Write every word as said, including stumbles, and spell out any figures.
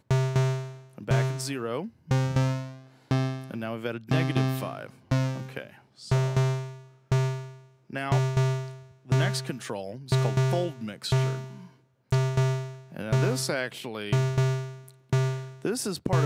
I'm back at zero. And now we've added negative five. Okay, so now the next control is called fold mixture. And this actually, this is part